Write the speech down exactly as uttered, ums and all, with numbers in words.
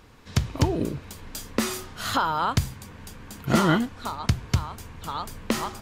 Oh. Ha. All right. Ha. Ha. Ha. Ha.